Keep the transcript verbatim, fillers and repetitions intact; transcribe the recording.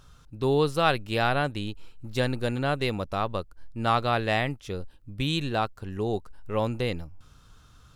दो ज्हार यारां दी जनगणना दे मताबक नागालैंड च बीह् लक्ख लोक रौंह्‌दे न।